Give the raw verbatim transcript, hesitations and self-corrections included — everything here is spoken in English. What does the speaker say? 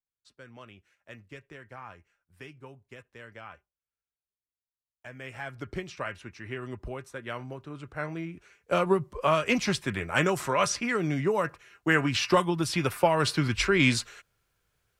spend money and get their guy, they go get their guy. And they have the pinstripes, which you're hearing reports that Yamamoto is apparently uh, re- uh, interested in. I know for us here in New York, where we struggle to see the forest through the trees,